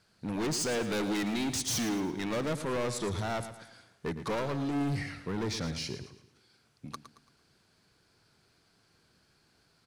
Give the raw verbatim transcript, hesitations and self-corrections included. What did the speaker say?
And we said that we need to, in order for us to have a godly relationship,